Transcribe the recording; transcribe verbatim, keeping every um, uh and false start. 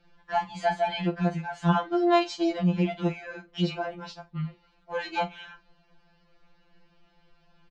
がんに刺される数がさんぶんのいち程度に減るという記事がありました。うん、これで